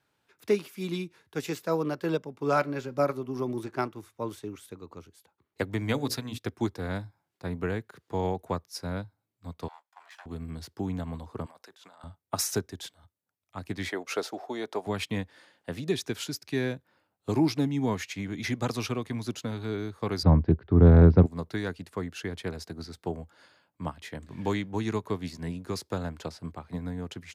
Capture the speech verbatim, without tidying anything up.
W tej chwili to się stało na tyle popularne, że bardzo dużo muzykantów w Polsce już z tego korzysta. Jakbym miał ocenić tę płytę Tiebreak po okładce, no to pomyślałbym spójna, monochromatyczna, ascetyczna. A kiedy się ją przesłuchuje, to właśnie widać te wszystkie różne miłości i bardzo szerokie muzyczne horyzonty, które zarówno ty, jak i twoi przyjaciele z tego zespołu macie. Bo i, bo i rockowizny, i gospelem czasem pachnie, no i oczywiście